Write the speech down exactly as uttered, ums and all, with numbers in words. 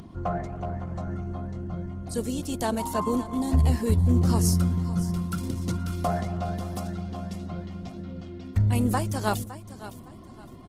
sowie die damit verbundenen erhöhten Kosten. Ein weiterer